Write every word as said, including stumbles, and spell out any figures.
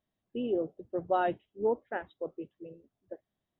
steel to provide road transport between the